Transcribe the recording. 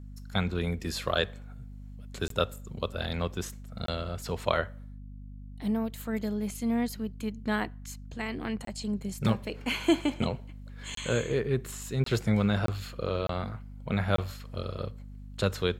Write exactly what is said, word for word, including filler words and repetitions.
kind of doing this right. At least that's what I noticed uh, so far. A note for the listeners: we did not plan on touching this topic. No, no. Uh, it's interesting when I have uh, when I have uh, chats with